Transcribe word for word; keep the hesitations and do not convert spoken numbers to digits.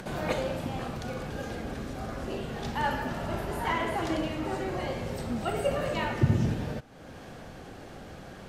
What's the status on the new What is it coming out?